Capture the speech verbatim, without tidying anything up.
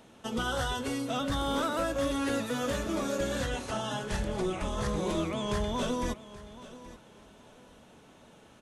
أماني أماني ورد وريحان وعود